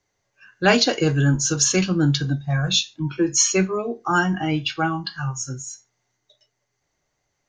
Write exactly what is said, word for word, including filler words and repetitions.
Later evidence of settlement in the parish includes several Iron Age roundhouses.